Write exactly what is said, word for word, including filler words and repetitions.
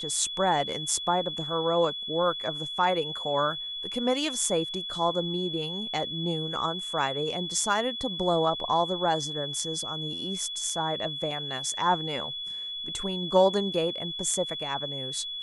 to spread in spite of the heroic work of the Fighting Corps, the Committee of Safety called a meeting at noon on Friday and decided to blow up all the residences on the east side of Van Ness Avenue, between Golden Gate and Pacific Avenues.